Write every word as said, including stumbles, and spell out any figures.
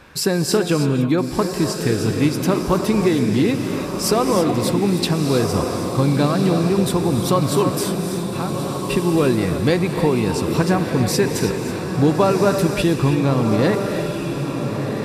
센서 전문기업 퍼티스트에서 디지털 퍼팅 게임기, 선월드 소금 창고에서 건강한 용융 소금 썬솔트, 피부관리에 메디코이에서 화장품 세트, 모발과 두피의 건강을 위해